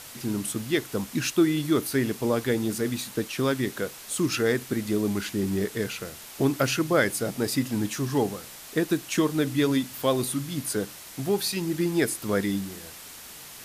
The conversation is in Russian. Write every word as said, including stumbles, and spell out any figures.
субъектом и что ее целеполагание зависит от человека, сужает пределы мышления Эша. Он ошибается относительно чужого. Этот черно-белый фаллос-убийца вовсе не венец творения.